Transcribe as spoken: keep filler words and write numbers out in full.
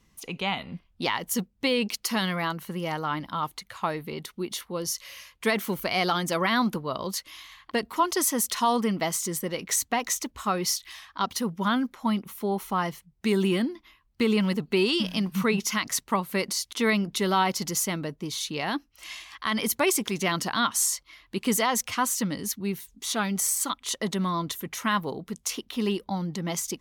again. Yeah, it's a big turnaround for the airline after COVID, which was dreadful for airlines around the world. But Qantas has told investors that it expects to post up to one point four five billion, billion with a B, in pre-tax profit during July to December this year. And it's basically down to us because as customers, we've shown such a demand for travel, particularly on domestic